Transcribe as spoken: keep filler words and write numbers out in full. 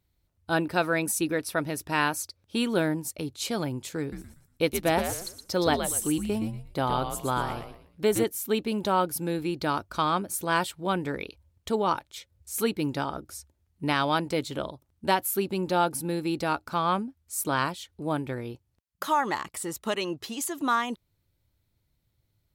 Uncovering secrets from his past, he learns a chilling truth. It's, it's best, best to let, to let sleeping, sleeping dogs, dogs lie. lie. Visit sleepingdogsmovie.com slash Wondery to watch Sleeping Dogs, now on digital. That's sleepingdogsmovie.com slash Wondery. CarMax is putting peace of mind